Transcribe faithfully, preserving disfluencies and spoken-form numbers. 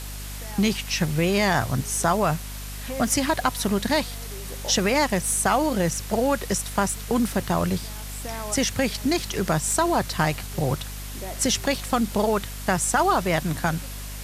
nicht schwer und sauer. Und sie hat absolut recht. Schweres, saures Brot ist fast unverdaulich. Sie spricht nicht über Sauerteigbrot. Sie spricht von Brot, das sauer werden kann.